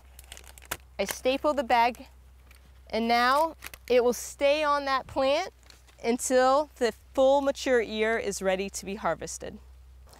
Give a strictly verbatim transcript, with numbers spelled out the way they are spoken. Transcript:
I staple the bag, and now it will stay on that plant until the full mature ear is ready to be harvested.